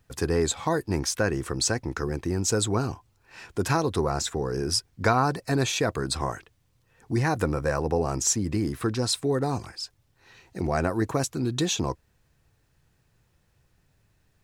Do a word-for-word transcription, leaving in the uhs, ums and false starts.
Today's heartening study from Second Corinthians says well. The title to ask for is God and a Shepherd's Heart. We have them available on C D for just four dollars. And why not request an additional